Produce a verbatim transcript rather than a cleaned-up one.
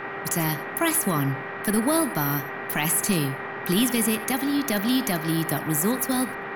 Press one. For the World Bar, press two. Please visit w w w dot resorts world